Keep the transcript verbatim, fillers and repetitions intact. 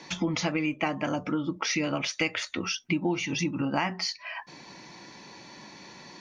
responsabilitat de la producció dels textos, dibuixos i brodats